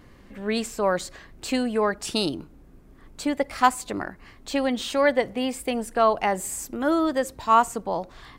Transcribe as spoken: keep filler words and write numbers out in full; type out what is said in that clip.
resource to your team, to the customer, to ensure that these things go as smooth as possible